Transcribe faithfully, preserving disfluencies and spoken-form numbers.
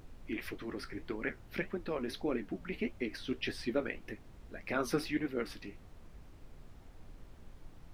Il futuro scrittore frequentò le scuole pubbliche e successivamente la Kansas University.